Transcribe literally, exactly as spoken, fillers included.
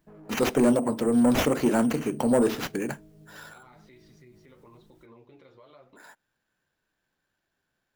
Estás peleando contra un monstruo gigante que como desespera. Ah, sí, sí, sí, sí lo conozco, que no encuentras balas, ¿no?